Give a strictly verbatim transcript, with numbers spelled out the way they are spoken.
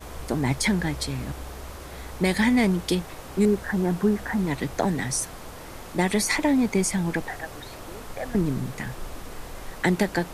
또 마찬가지예요. 내가 하나님께 유익하냐 무익하냐를 떠나서 나를 사랑의 대상으로 바라보시기 때문입니다. 안타깝게